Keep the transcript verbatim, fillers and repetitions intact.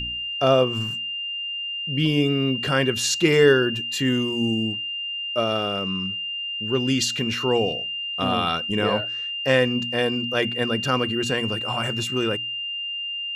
of being kind of scared to um, release control, uh, you know, yeah. and, and like, and like Tom, like you were saying, like, oh, I have this really like